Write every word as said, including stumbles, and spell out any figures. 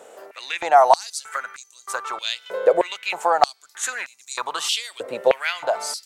but living our lives in front of people in such a way that we're looking for an opportunity to be able to share with people around us.